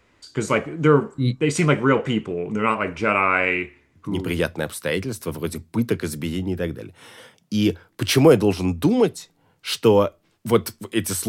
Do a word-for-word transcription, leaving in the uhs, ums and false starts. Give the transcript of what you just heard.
Because like they're и... they seem like real people. They're not like Jedi. Who... Неприятные обстоятельства, вроде пыток, избиений и так далее. И почему я должен думать, что вот эти